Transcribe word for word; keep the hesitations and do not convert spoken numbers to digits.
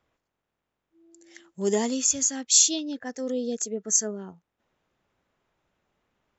удали все сообщения которые я тебе посылал